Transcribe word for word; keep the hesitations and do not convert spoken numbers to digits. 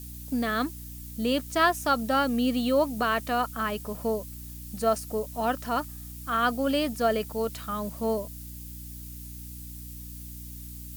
नाम लेप्चा शब्द मिरयोकबाट आएको हो जसको अर्थ 'आगोले जलेको ठाउँ' हो।